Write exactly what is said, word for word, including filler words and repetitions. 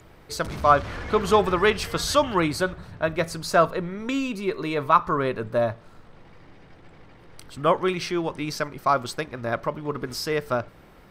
seventy-five comes over the ridge for some reason and gets himself immediately evaporated there. So not really sure what the E seventy-five was thinking there. Probably would have been safer